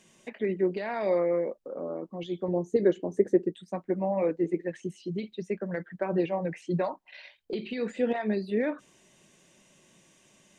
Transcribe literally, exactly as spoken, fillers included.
Le yoga, heu heu, quand j'ai commencé, bah, je pensais que c'était tout simplement, heu, des exercices physiques, tu sais, comme la plupart des gens en Occident et puis au fur et à mesure